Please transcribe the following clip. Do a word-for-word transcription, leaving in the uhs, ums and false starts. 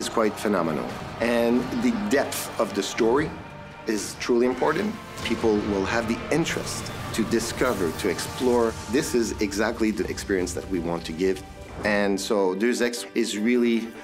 is quite phenomenal. And the depth of the story is truly important. People will have the interest to discover, to explore. This is exactly the experience that we want to give. And so Deus Ex is really